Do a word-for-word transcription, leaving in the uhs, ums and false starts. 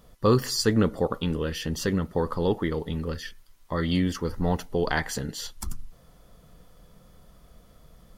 Both Singapore English and Singapore Colloquial English are used with multiple accents.